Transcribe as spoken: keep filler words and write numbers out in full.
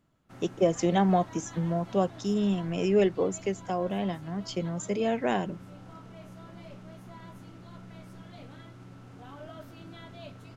Y que hace una motis- moto aquí en medio del bosque a esta hora de la noche, ¿no sería raro?